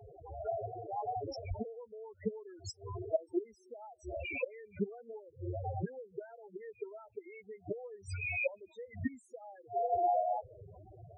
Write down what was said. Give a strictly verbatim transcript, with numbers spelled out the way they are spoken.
Four more quarters of these shots. And Glenwood doing battle here throughout the evening. Boys on the J V side.